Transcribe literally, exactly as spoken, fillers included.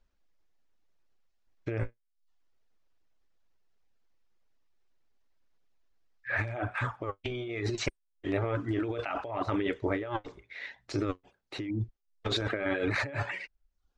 是，我建议也是前，然后你如果打不好，他们也不会要你，这种体育都是很